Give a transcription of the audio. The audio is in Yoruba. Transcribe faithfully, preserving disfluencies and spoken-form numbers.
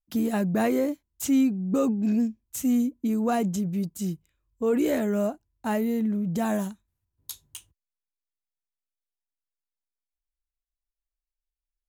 Báńkì Àgbáyé ti gbógun ti ìwà jìbìtì orí ẹ̀rọ ayélujára.